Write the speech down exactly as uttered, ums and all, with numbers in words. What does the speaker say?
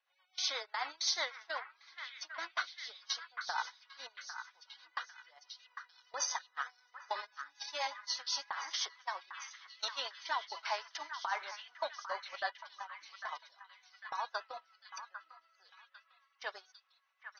是南宁市税务局机关党员支部的一名普通党员。我想啊，我们今天学习党史教育，一定绕不开中华人民共和国的主要缔造者毛泽东这个名字。这位